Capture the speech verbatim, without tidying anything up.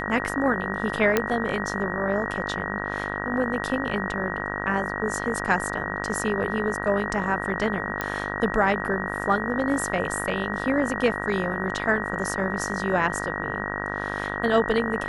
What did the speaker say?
Next morning he carried them into the royal kitchen, and when the king entered, as was his custom, to see what he was going to have for dinner, the bridegroom flung them in his face, saying, "Here is a gift for you in return for the services you asked of me." And opening the